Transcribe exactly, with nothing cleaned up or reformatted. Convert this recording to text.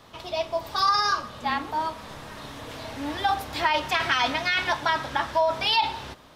khi đây cô phong chạm bọc lúc thầy trả hải nó ngăn được bao tụi đã cô tiết